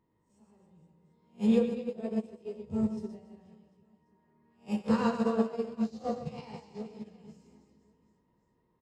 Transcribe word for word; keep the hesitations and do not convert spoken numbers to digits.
And you're getting ready to give birth to that thing. And God's going to make you surpass your enemies.